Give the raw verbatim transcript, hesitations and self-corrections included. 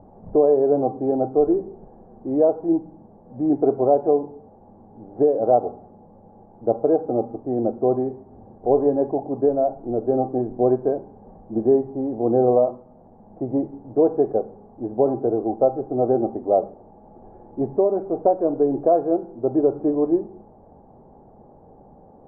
To je jedan od tije metodi i ja svim bi im preporučao dve radosti. Da prestanat sa tije metodi ovие неколку дена и на денот на изборите, бидејќи во недела ќе ги дочекат изборните резултати со наведнати глави. И второ што сакам да им кажам, да бидат сигурни,